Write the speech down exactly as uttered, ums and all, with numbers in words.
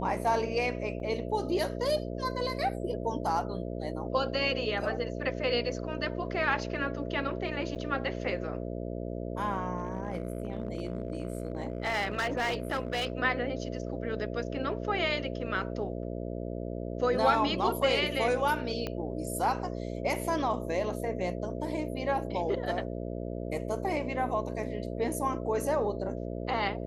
Mas ali ele podia ter na delegacia contado, né? Não? Poderia, então... mas eles preferiram esconder porque eu acho que na Turquia não tem legítima defesa. Ah, eles tinham medo disso, né? É, mas aí também, mas a gente descobriu depois que não foi ele que matou. Foi não, o amigo não foi dele. Ele, foi o amigo, exata. Essa novela, você vê, é tanta reviravolta. é tanta reviravolta que a gente pensa uma coisa é outra. É.